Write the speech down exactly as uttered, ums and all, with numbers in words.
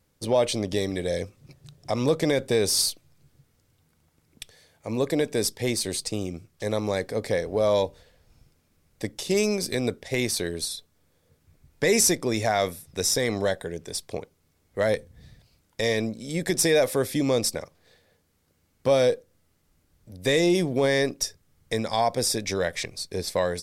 was watching the game today. I'm looking at this. I'm looking at this Pacers team, and I'm like, okay, well, the Kings and the Pacers basically have the same record at this point, right? And you could say that for a few months now. But they went in opposite directions as far as